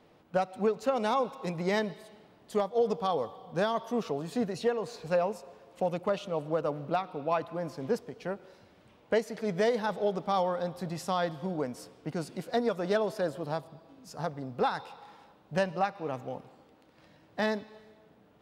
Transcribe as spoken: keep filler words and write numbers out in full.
that will turn out in the end to have all the power. They are crucial. You see these yellow cells for the question of whether black or white wins in this picture. Basically, they have all the power and to decide who wins. Because if any of the yellow cells would have, have been black, then black would have won. And